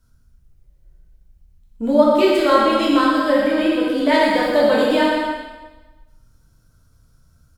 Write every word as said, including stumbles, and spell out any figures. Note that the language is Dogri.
मुवक्किल जवाबें दी मंग करदे होई वकीलै दे दफतर बड़ी गेआ!